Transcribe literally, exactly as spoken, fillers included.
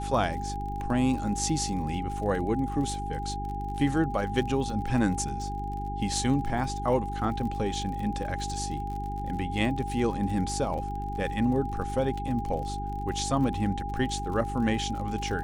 flags, praying unceasingly before a wooden crucifix, fevered by vigils and penances, he soon passed out of contemplation into ecstasy, and began to feel in himself that inward prophetic impulse which summoned him to preach the reformation of the Church.